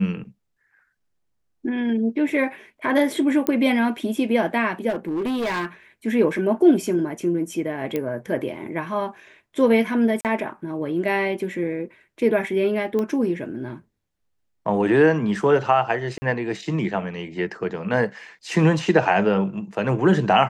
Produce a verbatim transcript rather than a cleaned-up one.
嗯。嗯，就是他的是不是会变成脾气比较大、比较独立呀？就是有什么共性吗？青春期的这个特点。然后作为他们的家长呢，我应该就是这段时间应该多注意什么呢？啊，我觉得你说的他还是现在这个心理上面的一些特征。那青春期的孩子，反正无论是男